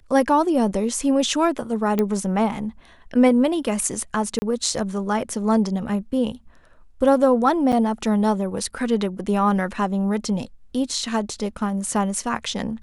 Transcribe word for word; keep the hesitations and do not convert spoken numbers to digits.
Like all the others, he was sure that the rider was a man, amid many guesses as to which of the lights of London it might be. But although one man after another was credited with the honor of having written it, each had to decline the satisfaction,